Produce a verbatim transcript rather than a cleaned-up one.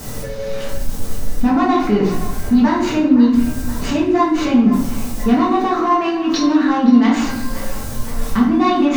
まもなくにばん線に仙山線山形方面行きが入ります。危ないです。